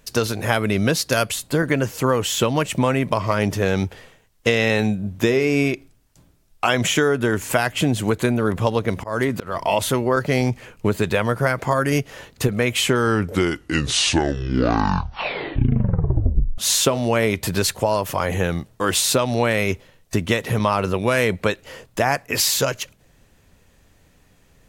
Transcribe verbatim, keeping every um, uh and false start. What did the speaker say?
doesn't have any missteps, they're going to throw so much money behind him. And they, I'm sure there are factions within the Republican Party that are also working with the Democrat Party to make sure that in some way, some way to disqualify him or some way to get him out of the way. But that is such